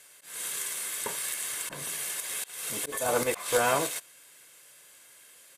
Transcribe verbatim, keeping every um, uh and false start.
and get that mixed around.